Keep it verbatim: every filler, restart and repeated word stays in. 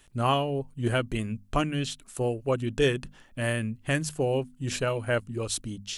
Now you have been punished for what you did, and henceforth you shall have your speech.